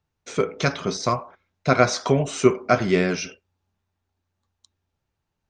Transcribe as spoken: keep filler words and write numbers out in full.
quatre cents Tarascon-sur-Ariège